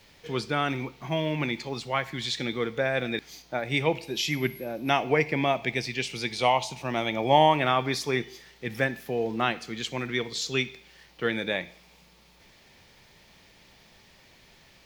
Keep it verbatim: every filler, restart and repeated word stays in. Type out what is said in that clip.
was done. He went home and he told his wife he was just going to go to bed, and that uh, he hoped that she would uh, not wake him up because he just was exhausted from having a long and obviously eventful night. So he just wanted to be able to sleep during the day.